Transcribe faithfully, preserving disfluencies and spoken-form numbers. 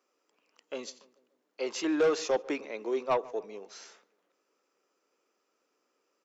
and and she loves shopping and going out for meals.